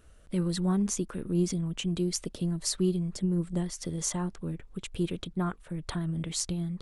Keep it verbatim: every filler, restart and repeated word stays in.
There was one secret reason which induced the King of Sweden to move thus to the southward, which Peter did not for a time understand.